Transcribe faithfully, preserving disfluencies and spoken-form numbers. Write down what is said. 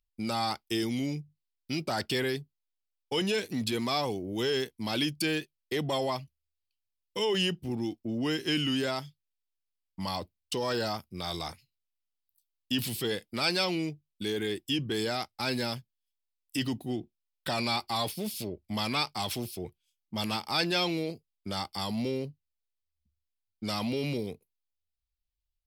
na-enwu ntakịrị, onye njem ahụ wee malite ịgbawa. O yipụrụ uwe elu ya ma tụọ ya n'ala. Ifufe na anyanwụ lere ibe ya anya, ikuku ka na-afụfụ ma na-afụfụ, mana anyanwụ na-amụ na-amụmụ